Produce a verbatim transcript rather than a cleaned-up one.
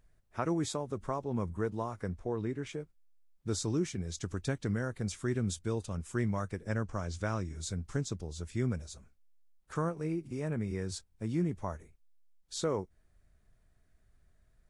How do we solve the problem of gridlock and poor leadership? The solution is to protect Americans' freedoms built on free market enterprise values and principles of humanism. Currently, the enemy is a uniparty. So,